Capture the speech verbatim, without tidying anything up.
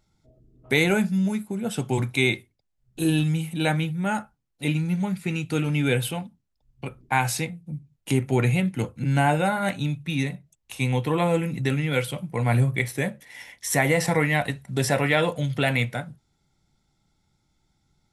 Pero es muy curioso porque el, mi- la misma, el mismo infinito del universo hace que, por ejemplo, nada impide que en otro lado del, uni- del universo, por más lejos que esté, se haya desarrollado, desarrollado un planeta